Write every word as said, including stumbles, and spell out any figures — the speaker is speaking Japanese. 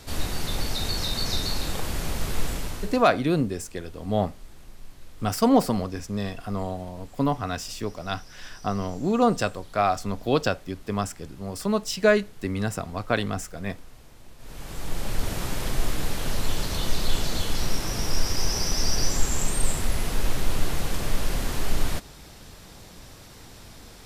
てはいるんですけれども、まあ、そもそもですね、あのこの話しようかな。あのウーロン茶とかその紅茶って言ってますけれども、その違いって皆さん分かりますかね。